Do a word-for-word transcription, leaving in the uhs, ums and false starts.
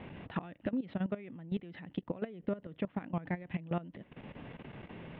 台。咁而上個月民意調查結果咧，亦都喺度觸發外界嘅評論。